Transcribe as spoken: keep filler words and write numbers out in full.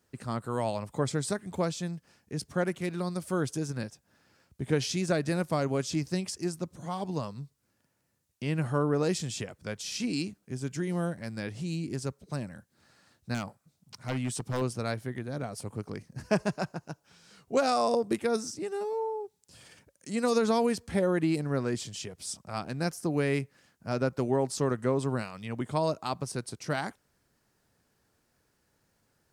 they conquer all. And of course, her second question is predicated on the first, isn't it? Because she's identified what she thinks is the problem in her relationship, that she is a dreamer and that he is a planner. Now, how do you suppose that I figured that out so quickly? Well, because, you know, you know, there's always parity in relationships. Uh, and that's the way uh, that the world sort of goes around. You know, we call it opposites attract.